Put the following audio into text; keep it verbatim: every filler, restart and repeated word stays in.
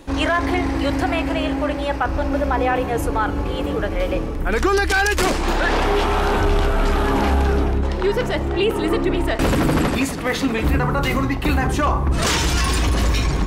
ഇറാഖിൽ യുദ്ധമേഖലയിൽ കുടുങ്ങിയ പത്തൊൻപത് മലയാളി നഴ്സുമാർ ഭീതിയുടെ നിഴലിൽ. Yusuf sir, please listen to me, sir. This situation will be killed. I'm sure.